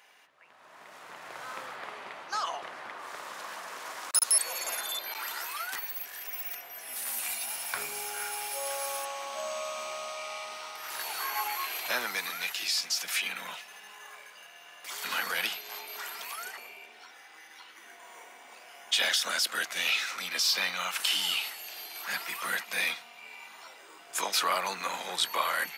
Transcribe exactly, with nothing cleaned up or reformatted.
No. I haven't been to Nikki's since the funeral. Am I ready? Jack's last birthday, Lena sang off key. Happy birthday. Full throttle, no holds barred.